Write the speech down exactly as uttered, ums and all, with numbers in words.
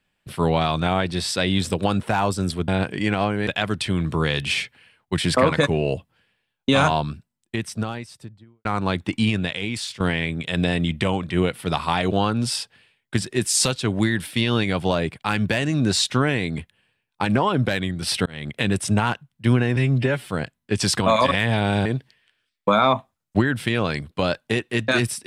for a while. Now I just I use the one thousands with uh, you know the Evertune bridge, which is kind of okay. cool. Yeah. Um, it's nice to do it on like the E and the A string, and then you don't do it for the high ones, because it's such a weird feeling of like, I'm bending the string. I know I'm bending the string, and it's not doing anything different. It's just going, oh. man. Wow. Weird feeling, but it, it yeah. it's